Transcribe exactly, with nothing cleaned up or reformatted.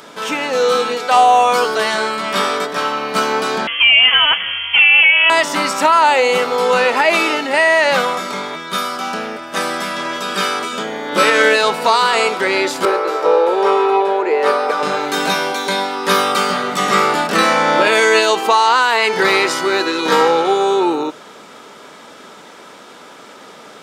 Killed his darling. That's his time away hating hell, where he'll find grace with the loaded gun. Where he'll find grace with his loaded